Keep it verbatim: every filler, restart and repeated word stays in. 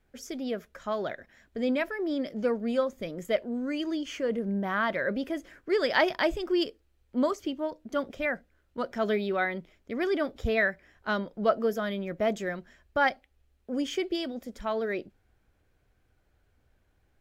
diversity of color, but they never mean the real things that really should matter. Because really, I, I think we, most people don't care what color you are, and they really don't care um, what goes on in your bedroom, but we should be able to tolerate